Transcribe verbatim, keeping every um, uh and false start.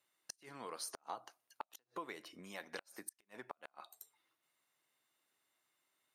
nestihnul rozstát a předpověď nijak drasticky nevypadá.